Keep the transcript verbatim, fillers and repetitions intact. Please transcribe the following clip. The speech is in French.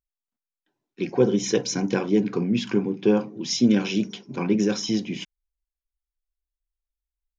Les quadriceps interviennent comme muscles moteurs ou synergiques dans l'exercice du soulevé.